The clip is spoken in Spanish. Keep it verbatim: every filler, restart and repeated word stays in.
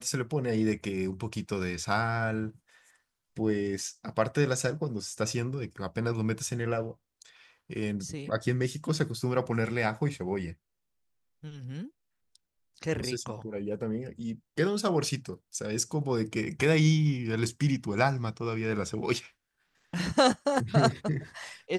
se le pone ahí de que un poquito de sal, pues aparte de la sal, cuando se está haciendo, de que apenas lo metes en el agua, en- Sí. aquí en México se acostumbra a ponerle ajo y cebolla. Ujú. Qué No sé si rico. por allá también. Y queda un saborcito. O sea, es como de que queda ahí el espíritu, el alma todavía de la cebolla.